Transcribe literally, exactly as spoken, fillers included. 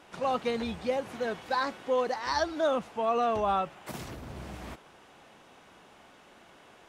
clock, and he gets the backboard and the follow-up.